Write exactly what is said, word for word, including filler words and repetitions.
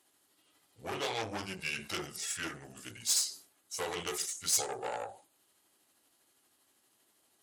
Wala awal-nni yeddan deffir n udlis, taɣlaft tis ṛebɛa.